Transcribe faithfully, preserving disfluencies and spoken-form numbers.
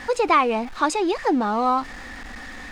夫姐大人好像也很忙哦。